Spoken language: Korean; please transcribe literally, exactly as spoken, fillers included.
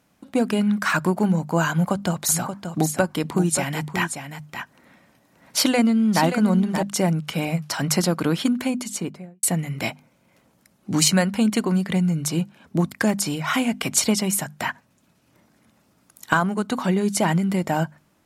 벽엔 가구고 뭐고 아무것도 없어, 아무것도 없어. 못밖에 보이지 않았다. 보이지 않았다. 실내는 낡은 원룸답지 않게 전체적으로 흰 페인트 칠되어 있었는데 무심한 페인트공이 그랬는지 못까지 하얗게 칠해져 있었다. 아무것도 걸려있지 않은 데다